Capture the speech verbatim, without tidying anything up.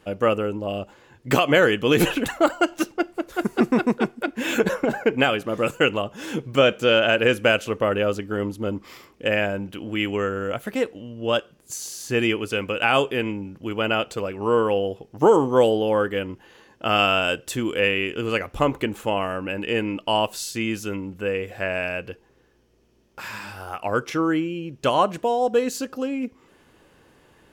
My brother-in-law got married, believe it or not. Now he's my brother-in-law. But uh, at his bachelor party, I was a groomsman. And we were, I forget what city it was in, but out in, we went out to like rural, rural Oregon uh, to a, it was like a pumpkin farm. And in off-season, they had uh, archery, dodgeball, basically.